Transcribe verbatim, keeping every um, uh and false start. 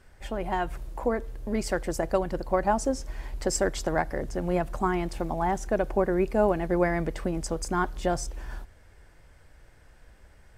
Actually have court researchers that go into the courthouses to search the records, and we have clients from Alaska to Puerto Rico and everywhere in between, so it's not just